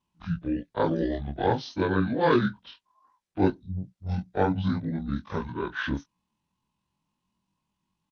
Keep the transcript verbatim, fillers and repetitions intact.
people at all on the bus that I liked, but I was able to make kind of that shift